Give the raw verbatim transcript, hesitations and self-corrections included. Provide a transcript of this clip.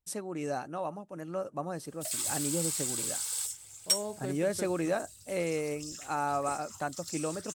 seguridad, no, vamos a ponerlo, vamos a decirlo así, anillos de seguridad. Ok, Anillos de perfecto. seguridad en a va- tantos kilómetros